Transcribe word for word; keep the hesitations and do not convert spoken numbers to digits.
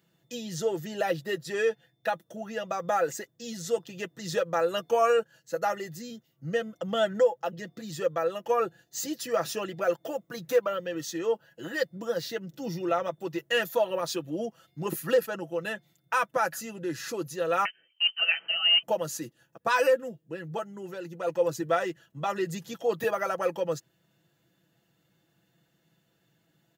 Izo village de Dieu cap courir en bas balle, c'est Izo qui a plusieurs balles dans col, ça veut dire même Mano a plusieurs balles dans col, situation libérale compliquée madame et monsieur, rete branché toujours là, m'a porter information pour vous, me vle faire nous connaître à partir de chaudière là commencer. Parlez-nous, une bonne nouvelle qui va commencer bail, m'pa vle dire qui côté va commencer.